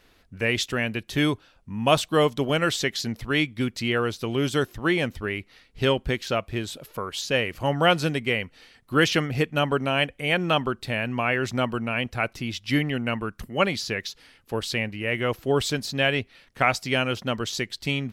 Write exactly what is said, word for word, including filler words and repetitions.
They stranded two. Musgrove the winner, six and three. Gutierrez the loser, three and three. Hill picks up his first save. Home runs in the game. Grisham hit number nine and number ten. Myers number nine. Tatis Junior number twenty-six for San Diego. For Cincinnati, Castellanos number sixteen.